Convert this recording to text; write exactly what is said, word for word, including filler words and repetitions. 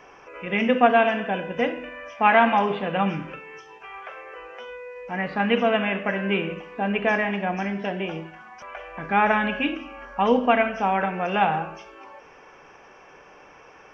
ఈ రెండు పదాలను కలిపితే పరమౌషధం అనే సంధి పదం ఏర్పడింది. సంధి కార్యాన్ని గమనించండి. అకారానికి ఔ పరం కావడం వల్ల